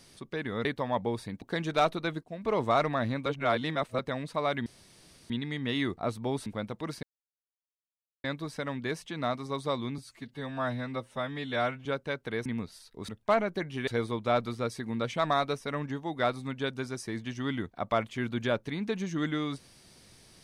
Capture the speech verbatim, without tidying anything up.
superior a uma bolsa. O candidato deve comprovar uma renda mínima até um salário mínimo e meio. As bolsas cinquenta por cento serão destinados aos alunos que têm uma renda familiar de até três mínimos. Para ter direito, os resultados da segunda chamada serão divulgados no dia dezesseis de julho. A partir do dia trinta de julho, os